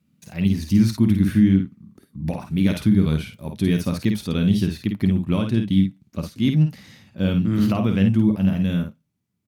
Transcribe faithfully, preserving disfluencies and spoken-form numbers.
eigentlich ist dieses gute Gefühl, boah, mega trügerisch, ob du jetzt was gibst oder nicht. Es gibt genug Leute, die was geben. Ähm, mhm. Ich glaube, wenn du an eine